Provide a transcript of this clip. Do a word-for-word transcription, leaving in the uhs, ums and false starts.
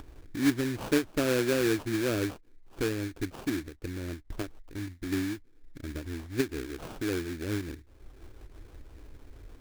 Even so far away as he was, Thorne could see that the man puffed and blew, and that his vigor was slowly waning.